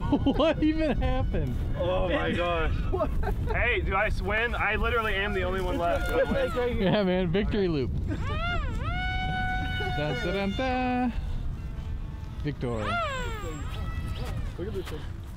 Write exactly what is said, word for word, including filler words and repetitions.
What even happened? Oh my gosh. Hey, do I win? I literally am the only one left. Do I win? Yeah, man, victory okay. loop. Da, da, da, da. Victory. Look at this thing.